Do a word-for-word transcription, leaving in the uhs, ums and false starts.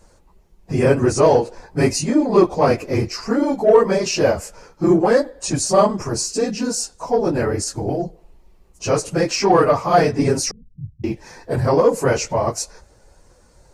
The end result makes you look like a true gourmet chef who went to some prestigious culinary school. Just make sure to hide the instruction sheet and HelloFresh box